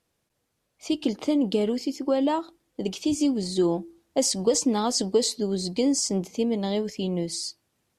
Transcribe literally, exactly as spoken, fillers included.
Tikkelt taneggarut i t-walaɣ deg Tizi Uzzu, aseggas neɣ aseggas d uzgen send timenɣiwt-ines.